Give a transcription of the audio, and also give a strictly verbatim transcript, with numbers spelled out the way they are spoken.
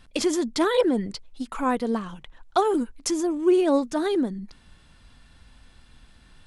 "It is a diamond!" he cried aloud. "Oh, it is a real diamond!"